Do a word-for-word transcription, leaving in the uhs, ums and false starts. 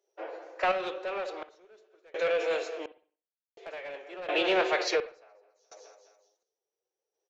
Cal adoptar les mesures protectores necessàries per a garantir la mínima afecció a les aus.